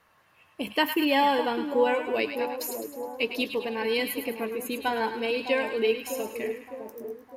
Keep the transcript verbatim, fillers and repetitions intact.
Está afiliado al Vancouver Whitecaps, equipo canadiense que participa en la Major League Soccer.